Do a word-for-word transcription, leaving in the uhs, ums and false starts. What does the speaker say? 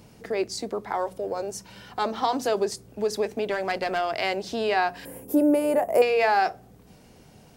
create super powerful ones. Um, Hamza was was with me during my demo, and he uh, he made a uh,